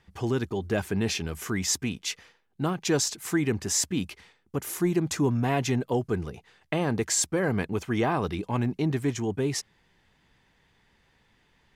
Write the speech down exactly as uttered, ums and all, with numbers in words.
political definition of free speech, not just freedom to speak, but freedom to imagine openly and experiment with reality on an individual basis.